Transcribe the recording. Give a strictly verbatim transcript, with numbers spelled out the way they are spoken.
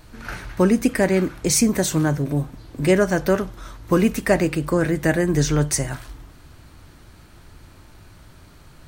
Politikaren ezintasuna dugu, gero dator politikarekiko herritarren deslotzea.